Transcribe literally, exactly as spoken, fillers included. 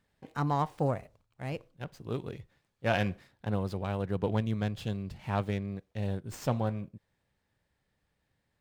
I'm all for it, right? Absolutely. Yeah, and I know it was a while ago, but when you mentioned having uh, someone